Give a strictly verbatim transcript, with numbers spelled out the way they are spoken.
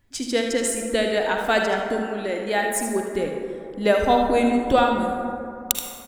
Tsitsetse si te ɖe afadzrato ŋu le liati wòte le xɔxɔe nutɔa me.